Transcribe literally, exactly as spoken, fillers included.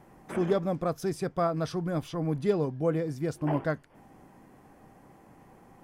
В судебном процессе по нашумевшему делу, более известному как